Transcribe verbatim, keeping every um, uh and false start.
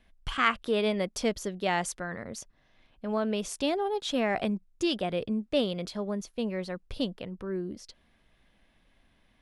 pack it in the tips of gas burners, and one may stand on a chair and dig at it in vain until one's fingers are pink and bruised.